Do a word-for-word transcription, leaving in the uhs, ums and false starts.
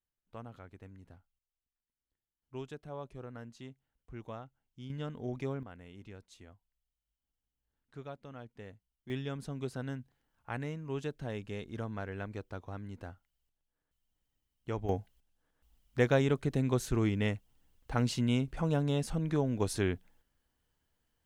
떠나가게 됩니다. 로제타와 결혼한 지 불과 이 년 오 개월 만의 일이었지요. 그가 떠날 때 윌리엄 선교사는 아내인 로제타에게 이런 말을 남겼다고 합니다. 여보, 내가 이렇게 된 것으로 인해 당신이 평양에 선교 온 것을